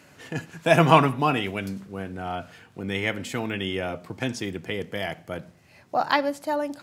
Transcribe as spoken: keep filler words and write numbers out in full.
that amount of money when when uh, when they haven't shown any uh, propensity to pay it back. But well, I was telling